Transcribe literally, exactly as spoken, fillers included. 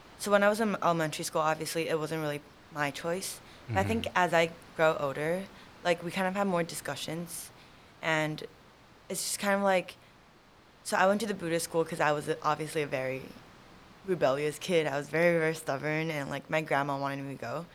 so when I was in elementary school, obviously it wasn't really my choice. But mm-hmm. I think as I grow older, like we kind of have more discussions, and it's just kind of like, so I went to the Buddhist school because I was obviously a very rebellious kid. I was very, very stubborn, and like my grandma wanted me to go.